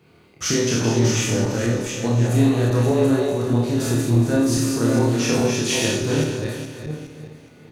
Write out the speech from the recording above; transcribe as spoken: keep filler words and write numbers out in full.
Przyjęcie Komunii Świętej, odmówienie dowolnej modlitwy w intencji, w której modli się Ojciec Święty,